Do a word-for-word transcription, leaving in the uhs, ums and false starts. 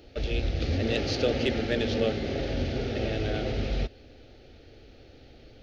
and yet still keep a vintage look. And uh,